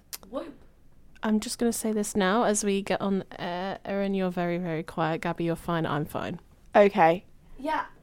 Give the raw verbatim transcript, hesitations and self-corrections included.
Whoop. I'm just going to say this now as we get on air. Erin, you're very, very quiet. Gabby, you're fine. I'm fine. Okay. Yeah.